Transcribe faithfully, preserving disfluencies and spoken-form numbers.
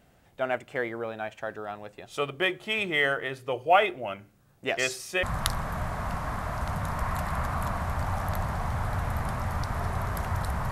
Don't have to carry your really nice charger around with you. So the big key here is the white one. Yes. Is six.